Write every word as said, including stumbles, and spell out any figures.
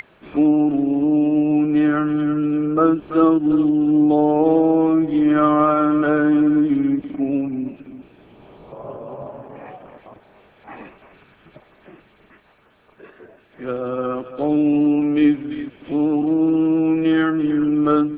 اذكروا نعمة الله عليكم يا قوم اذكروا نعمة